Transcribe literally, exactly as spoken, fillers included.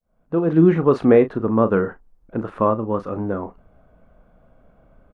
No allusion was made to the mother, and the father was unknown.